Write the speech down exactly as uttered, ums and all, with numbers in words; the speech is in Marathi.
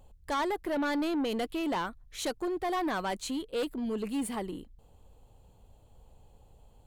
कालक्रमाने मेनकेला शकुंतला नावाची एक मुलगी झाली.